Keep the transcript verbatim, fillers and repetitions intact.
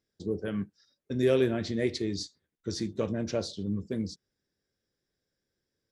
with him in the early nineteen eighties because he'd gotten interested in the things